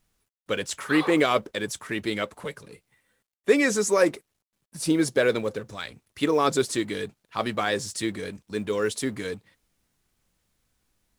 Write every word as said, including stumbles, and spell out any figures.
but it's creeping up and it's creeping up quickly. Thing is, is like the team is better than what they're playing. Pete Alonso's too good. Javi Baez is too good. Lindor is too good.